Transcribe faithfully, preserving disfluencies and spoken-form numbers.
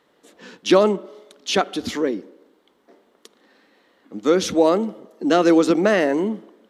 John chapter three. And verse one, now there was a man